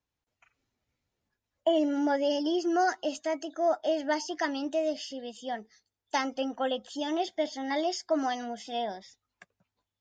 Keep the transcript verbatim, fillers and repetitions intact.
El modelismo estático es básicamente de exhibición, tanto en colecciones personales como en museos.